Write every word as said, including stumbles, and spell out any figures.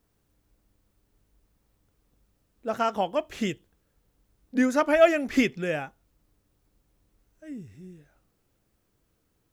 ราคาของก็ผิดดิวซัพพลายเออร์ยังผิดเลยอะไอ้เหี้ย